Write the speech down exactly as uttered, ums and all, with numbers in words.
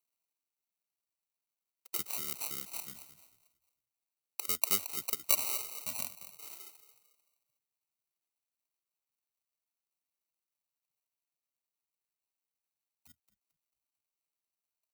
그치 그치 그치 됐다 됐다 됐다